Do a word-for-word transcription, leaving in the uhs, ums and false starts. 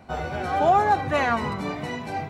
Four of them.